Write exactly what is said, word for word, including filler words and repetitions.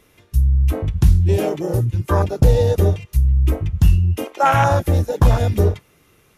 They're working for the devil. Life is a gamble.